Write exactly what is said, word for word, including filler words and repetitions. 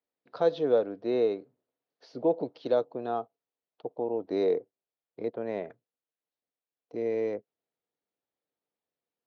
カジュアルで、すごく気楽なところで、えっとねで